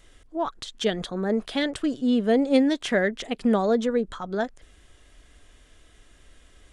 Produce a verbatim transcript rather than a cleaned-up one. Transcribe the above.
What, gentlemen, can't we even in the Church acknowledge a republic?